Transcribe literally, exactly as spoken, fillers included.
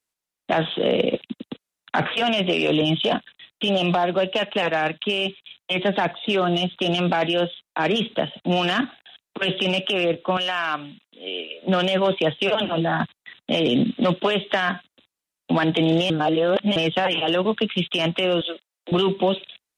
las eh, acciones de violencia. Sin embargo, hay que aclarar que esas acciones tienen varios aristas. Una, pues tiene que ver con la eh, no negociación o la eh, no puesta o mantenimiento de ese diálogo que existía entre los grupos